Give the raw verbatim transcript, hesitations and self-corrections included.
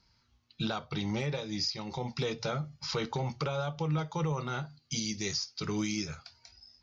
La primera edición completa fue comprada por la Corona y destruida.